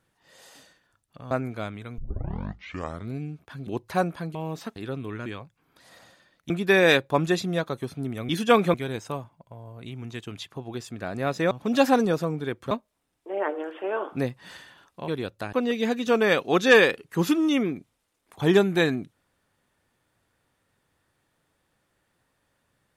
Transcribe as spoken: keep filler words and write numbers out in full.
어, 불안감 이런 안 못한 판결 이런 논란이요. 임기대 범죄심리학과 교수님 영, 이수정 연결해서 어, 이 문제 좀 짚어보겠습니다. 안녕하세요. 혼자 사는 여성들의 불안? 네, 안녕하세요. 네, 연결이었다. 이번 얘기하기 전에 어제 교수님 관련된